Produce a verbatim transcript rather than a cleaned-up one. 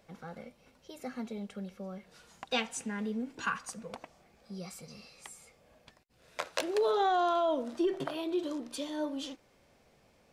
grandfather. He's one hundred twenty-four. That's not even possible. Yes, it is. Whoa! The abandoned hotel. We should...